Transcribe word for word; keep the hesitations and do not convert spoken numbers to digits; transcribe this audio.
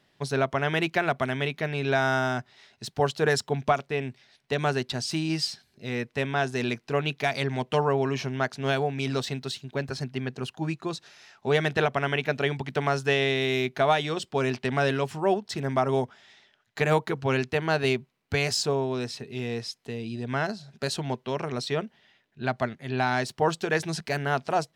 de la Pan American. La Pan American y la Sportster S comparten temas de chasis, eh, temas de electrónica, el motor Revolution Max nuevo, mil doscientos cincuenta centímetros cúbicos. Obviamente la Pan American trae un poquito más de caballos por el tema del off-road, sin embargo, creo que por el tema de peso de, este, y demás, peso, motor, relación, la, la Sportster S no se queda nada atrás.